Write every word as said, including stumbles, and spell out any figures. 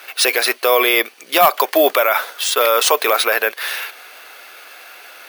sekä sitten oli Jaakko Puuperä Sotilaslehden